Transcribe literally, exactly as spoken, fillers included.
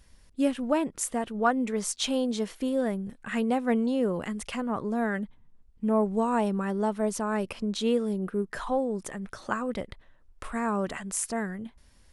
Yet whence that wondrous change of feeling I never knew and cannot learn, nor why my lover's eye congealing Grew cold and clouded, proud and stern.